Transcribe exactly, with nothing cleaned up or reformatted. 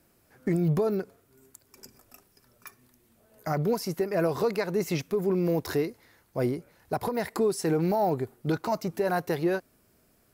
une bonne, un bon système. Et alors regardez si je peux vous le montrer. Voyez, la première cause c'est le manque de quantité à l'intérieur.